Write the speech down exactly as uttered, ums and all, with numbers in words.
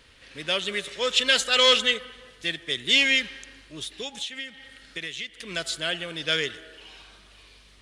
Мы должны быть очень осторожны, терпеливы, уступчивы перед житком национального недоверия.